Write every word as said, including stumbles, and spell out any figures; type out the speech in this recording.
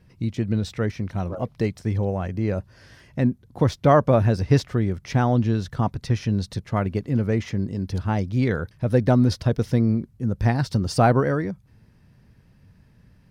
Each administration kind of right. updates the whole idea. And, of course, DARPA has a history of challenges, competitions to try to get innovation into high gear. Have they done this type of thing in the past in the cyber area?